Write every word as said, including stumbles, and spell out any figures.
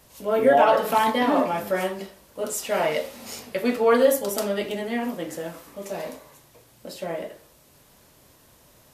Well, you're Water. about to find out, my friend. Let's try it. If we pour this, will some of it get in there? I don't think so. Hold tight. Let's try it.